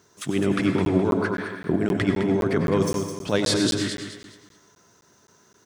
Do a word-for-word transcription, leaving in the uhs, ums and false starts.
We know people who work, but we know people who work at both places.